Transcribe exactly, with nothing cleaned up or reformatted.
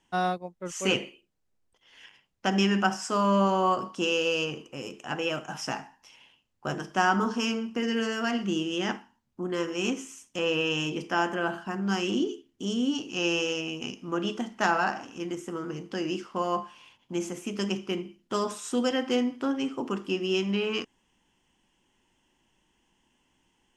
a comprar por eso. Sí. También me pasó que eh, había, o sea, cuando estábamos en Pedro de Valdivia, una vez eh, yo estaba trabajando ahí y eh, Morita estaba en ese momento y dijo, necesito que estén todos súper atentos, dijo, porque viene